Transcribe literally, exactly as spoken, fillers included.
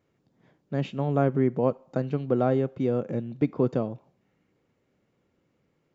National Library Board Tanjong Berlayer Pier and Big Hotel